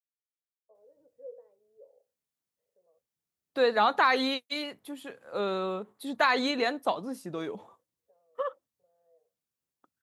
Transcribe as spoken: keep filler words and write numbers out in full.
对，然后大一就是呃，就是大一连早自习都有。